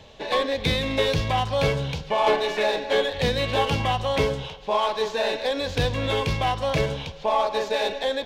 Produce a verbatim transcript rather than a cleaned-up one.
Any Guinness bottle, forty cent. Any, any John bottle, forty cent. Any seven up bottle, forty cent. Any